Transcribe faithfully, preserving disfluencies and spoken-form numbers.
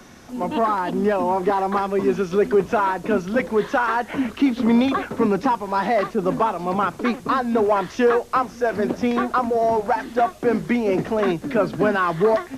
My pride, and yo, I've got a mama uses liquid Tide, cause liquid Tide keeps me neat from the top of my head to the bottom of my feet. I know I'm chill, I'm seventeen, I'm all wrapped up in being clean, cause when I walk,